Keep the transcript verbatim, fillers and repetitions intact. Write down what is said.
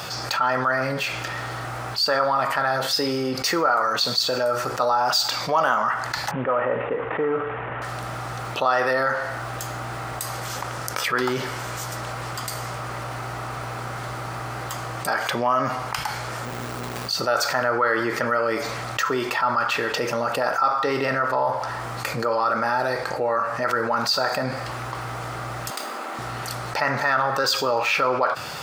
time range. Say I want to kind of see two hours instead of the last one hour. And go ahead, hit two, apply there, three, back to one. So that's kind of where you can really tweak how much you're taking a look at. Update interval can go automatic or every one second. Pen panel, this will show what